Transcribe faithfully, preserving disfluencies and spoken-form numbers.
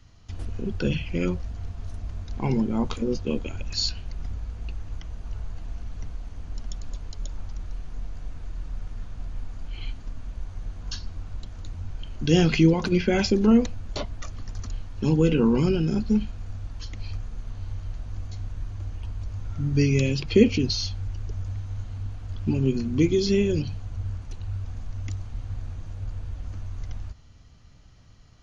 What the hell? Oh my god, okay, let's go, guys. Damn, can you walk any faster, bro? No way to run or nothing? Big ass pictures. My big, big as hell.